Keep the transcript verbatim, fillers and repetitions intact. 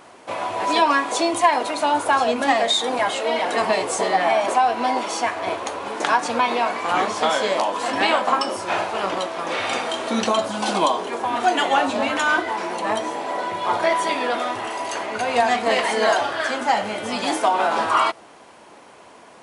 不用啊，青菜我就说稍微焖个十秒、十五秒就可以吃了。哎，稍微焖一下，哎，好，请慢用。好，谢谢。没有汤匙，不能喝汤。这个大汁是吗？放在碗里面啊。来，可以吃鱼了吗？可以啊，可以吃了。青菜可以吃，已经熟了。